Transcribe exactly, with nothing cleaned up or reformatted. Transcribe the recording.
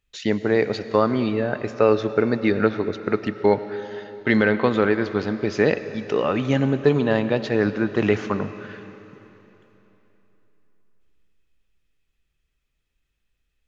Siempre, o sea, toda mi vida he estado súper metido en los juegos, pero tipo, primero en consola y después en P C, y todavía no me termina de enganchar el del teléfono.